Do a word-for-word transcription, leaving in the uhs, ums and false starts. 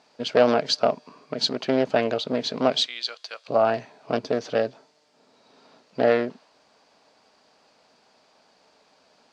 It's well mixed up. Mix it between your fingers, it makes it much easier to apply onto the thread. Now,